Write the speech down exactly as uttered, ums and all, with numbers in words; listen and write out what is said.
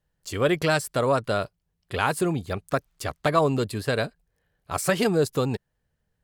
చివరి క్లాస్ తర్వాత క్లాసురూమ్ ఎంత చెత్తగా ఉందో చూసారా? అసహ్యం వేస్తోంది.